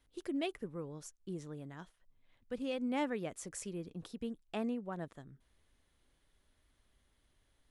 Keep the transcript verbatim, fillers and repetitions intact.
He could make the rules easily enough, but he had never yet succeeded in keeping any one of them.